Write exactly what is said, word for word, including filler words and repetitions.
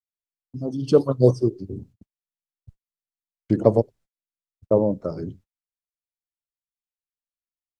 A gente amanhece aqui. Fica à vo- fica à vontade.